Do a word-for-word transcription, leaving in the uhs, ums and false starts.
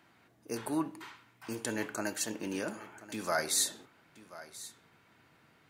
a good internet connection in your device. device.